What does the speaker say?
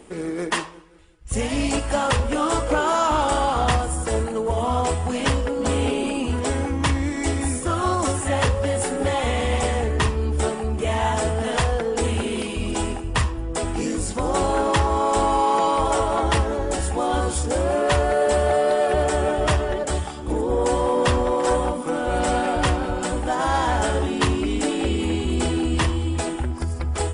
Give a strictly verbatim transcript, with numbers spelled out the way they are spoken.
Take up your cross and walk with me. So said this man from Galilee. His voice was heard over valleys.